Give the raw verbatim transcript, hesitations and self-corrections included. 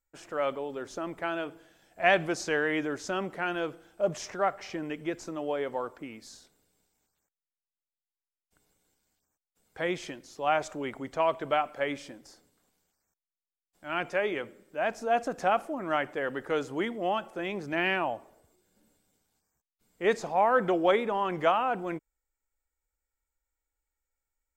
struggle, there's some kind of adversary, there's some kind of obstruction that gets in the way of our peace. Patience. Last week we talked about patience. And I tell you, that's that's a tough one right there because we want things now. It's hard to wait on God when